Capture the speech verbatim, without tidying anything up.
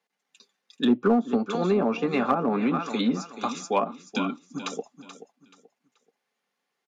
Les plans sont tournés en général en une prise, parfois deux ou trois.